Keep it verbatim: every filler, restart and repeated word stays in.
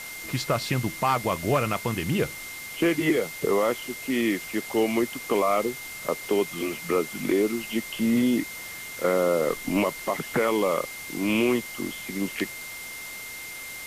que está sendo pago agora na pandemia? Seria. Eu acho que ficou muito claro a todos os brasileiros de que uh, uma parcela muito significativa